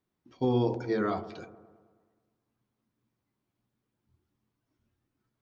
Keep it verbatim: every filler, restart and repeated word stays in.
poor hereafter.